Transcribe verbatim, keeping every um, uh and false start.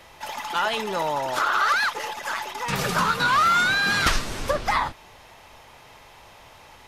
愛の。はあ？